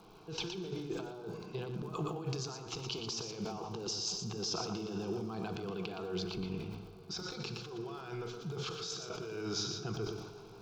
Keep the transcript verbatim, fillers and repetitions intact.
through maybe, uh, you know, what would design thinking say about this this idea that we might not be able to gather as a community? So I think for one, the, the first step is empathy.